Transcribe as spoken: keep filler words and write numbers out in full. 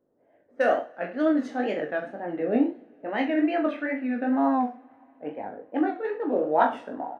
So, I just wanted to tell you that that's what I'm doing. Am I going to be able to review them all? I doubt it. Am I going to be able to watch them all?